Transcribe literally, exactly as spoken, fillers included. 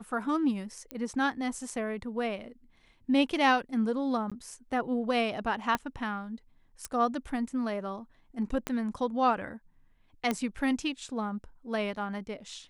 For home use, it is not necessary to weigh it. Make it out in little lumps that will weigh about half a pound, scald the print and ladle, and put them in cold water. As you print each lump, lay it on a dish.